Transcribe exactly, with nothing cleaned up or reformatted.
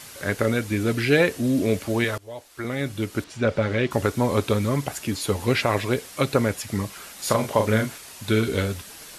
Internet des objets où on pourrait avoir plein de petits appareils complètement autonomes parce qu'ils se rechargeraient automatiquement, sans problème de, euh,